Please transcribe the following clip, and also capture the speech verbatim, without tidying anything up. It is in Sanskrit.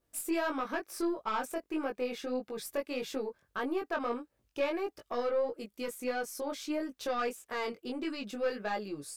स्य महत्सु आसक्तिमतेषु पुस्तकेषु अन्यतमं केनेत् ऑरो इत्यस्य सोशियल् चॉइस् एण्ड् इण्डिविजुअल् वैल्यूस् ।